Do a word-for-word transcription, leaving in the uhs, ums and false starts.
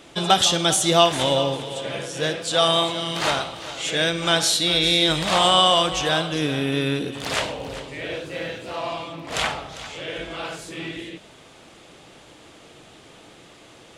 بخش مسیحا موعظه جان بخش مسیحا جلیل